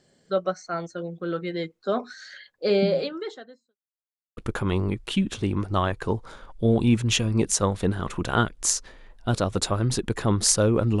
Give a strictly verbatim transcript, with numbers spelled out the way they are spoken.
abbastanza con quello che hai detto. E, e invece adesso becoming acutely maniacal or even showing itself in outward acts. At other times it becomes so and